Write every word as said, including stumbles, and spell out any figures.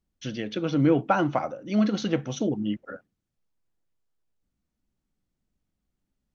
世界，这个是没有办法的，因为这个世界不是我们一个人。